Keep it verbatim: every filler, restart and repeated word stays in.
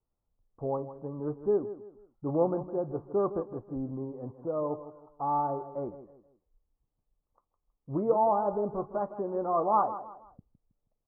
Points fingers too. The woman said, the serpent deceived me, and so I ate. We all have imperfection in our life.